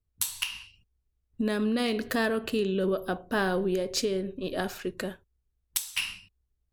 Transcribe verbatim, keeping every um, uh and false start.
Nam Nile kato ki i lobo apar wi acel i Afrika.